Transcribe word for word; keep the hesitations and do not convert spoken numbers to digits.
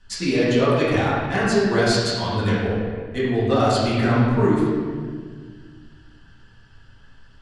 The edge of the cap as it rests on the nipple. It will thus become proof.